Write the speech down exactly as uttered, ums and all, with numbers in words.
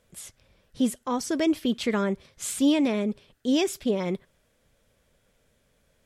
He's also been featured on C N N, E S P N,